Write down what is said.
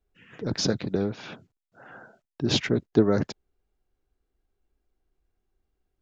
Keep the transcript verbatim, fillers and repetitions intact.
executive, district director,